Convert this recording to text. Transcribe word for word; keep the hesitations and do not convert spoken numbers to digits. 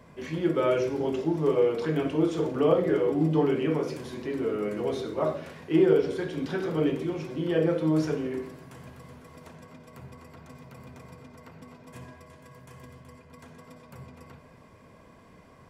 Et puis bah, je vous retrouve euh, très bientôt sur le blog euh, ou dans le livre si vous souhaitez le, le recevoir. Et euh, je vous souhaite une très très bonne lecture. Je vous dis à bientôt. Salut.